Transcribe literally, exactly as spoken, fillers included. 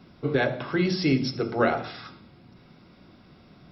that precedes the breath.